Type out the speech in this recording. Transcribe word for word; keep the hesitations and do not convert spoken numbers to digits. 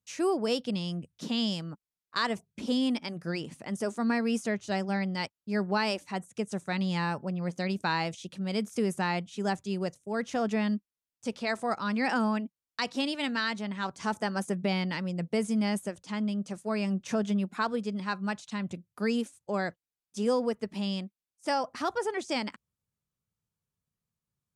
true awakening came out of pain and grief. And so from my research, I learned that your wife had schizophrenia when you were thirty-five. She committed suicide. She left you with four children to care for on your own. I can't even imagine how tough that must have been. I mean, the busyness of tending to four young children, you probably didn't have much time to grieve or deal with the pain. So help us understand.